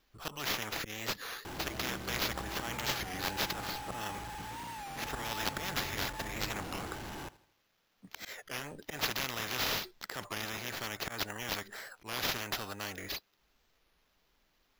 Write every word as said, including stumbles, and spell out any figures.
publishing fees to get basically finder's fees and stuff um, for all these bands that he fees in a book. And incidentally, this company that he founded, Kasner Music, lasted until the nineties.